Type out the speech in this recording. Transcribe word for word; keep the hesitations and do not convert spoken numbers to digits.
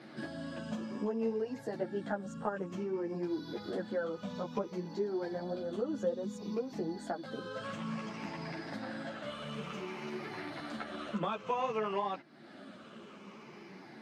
when you lease it, it becomes part of you, and you, if you're of what you do, and then when you lose it, it's losing something. My father-in-law